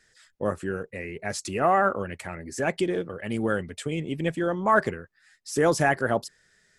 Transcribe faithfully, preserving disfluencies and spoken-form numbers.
or if you're a S D R or an account executive or anywhere in between, even if you're a marketer, Sales Hacker helps